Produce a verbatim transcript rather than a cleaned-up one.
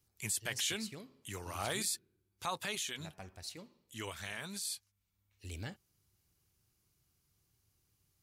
Inspection, your eyes. Palpation, la palpation, your hands. Les mains.